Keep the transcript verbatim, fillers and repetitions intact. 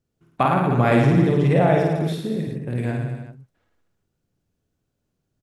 Pago mais de um milhão de reais no curso dele, tá ligado?